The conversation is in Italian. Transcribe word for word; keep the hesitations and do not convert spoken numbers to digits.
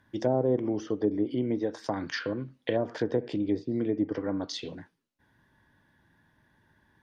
evitare l'uso delle immediate function e altre tecniche simili di programmazione.